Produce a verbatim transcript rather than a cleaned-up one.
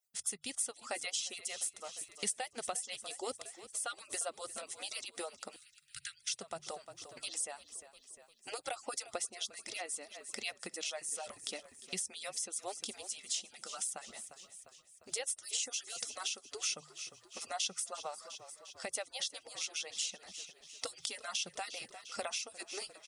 вцепиться в уходящее детство и стать на последний год самым беззаботным в мире ребенком, потому что потом нельзя. Мы проходим по снежной грязи, крепко держась за руки, и смеемся звонкими девичьими голосами. Детство еще живет в наших душах, в наших словах, хотя внешне мы уже женщины. Тонкие наши талии хорошо видны